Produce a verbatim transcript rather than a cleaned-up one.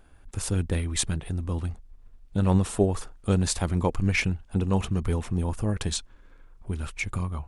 The third day we spent in the building, and on the fourth, Ernest having got permission and an automobile from the authorities, we left Chicago.